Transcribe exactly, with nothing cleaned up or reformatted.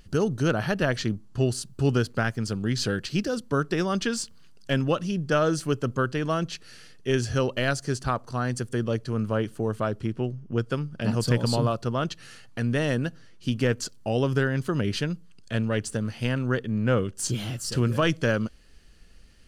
Bill Good, I had to actually pull pull this back in some research. He does birthday lunches, and what he does with the birthday lunch is he'll ask his top clients if they'd like to invite four or five people with them, and That's he'll take awesome. them all out to lunch. And then he gets all of their information and writes them handwritten notes yeah, so to invite good. them.